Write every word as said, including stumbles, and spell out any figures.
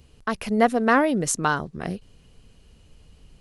I can never marry Miss Mildmay.